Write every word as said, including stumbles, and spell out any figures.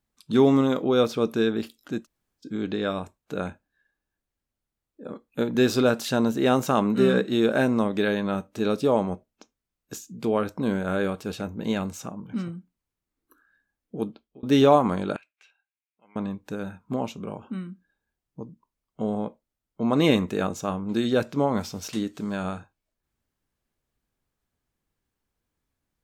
Jo, men, och jag tror att det är viktigt ur det att eh, det är så lätt att känna sig ensam. Mm. Det är ju en av grejerna till att jag har mått dåligt nu är ju att jag känt mig ensam. Liksom. Mm. Och, och det gör man ju lätt om man inte mår så bra. Mm. Och, och, och man är inte ensam. Det är ju jättemånga som sliter med